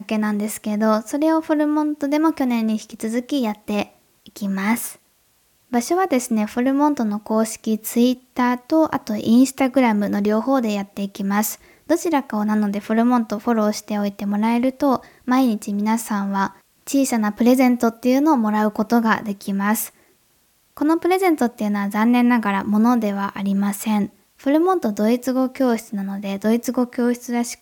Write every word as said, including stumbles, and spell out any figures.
けなんですけど、それをフォルモントでも去年に引き続きやっていきます。場所はですね、フォルモントの公式ツイッターとあとインスタグラムの両方でやっていきます。どちらかをなのでフォルモントをフォローしておいてもらえると、毎日皆さんは小さなプレゼントっていうのをもらうことができます。このプレゼントっていうのは残念ながら物ではありません。フォルモントドイツ語教室なので、ドイツ語教室らしく